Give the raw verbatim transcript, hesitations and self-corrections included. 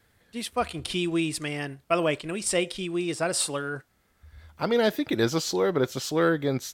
These fucking Kiwis, man. By the way, can we say Kiwi? Is that a slur? I mean, I think it is a slur, but it's a slur against